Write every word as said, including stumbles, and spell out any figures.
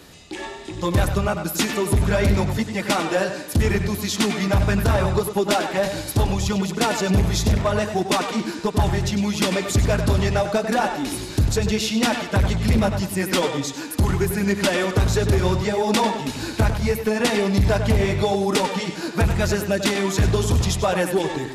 To miasto nad Bystrzycą, z Ukrainą kwitnie handel. Spirytus i szlugi napędzają gospodarkę. Wspomóż ziomuś bracie, mówisz nie palę chłopaki. To powie ci mój ziomek, przy kartonie nauka gratis. Wszędzie siniaki, taki klimat nic nie zrobisz. Skurwysyny chleją tak, żeby odjęło nogi. Taki jest ten rejon i takie jego uroki. Wędkarze z nadzieją, że dorzucisz parę złotych.